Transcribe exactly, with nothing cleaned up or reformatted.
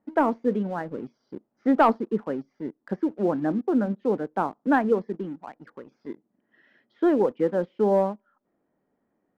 知道是另外一回事，知道是一回事，可是我能不能做得到，那又是另外一回事。所以我觉得说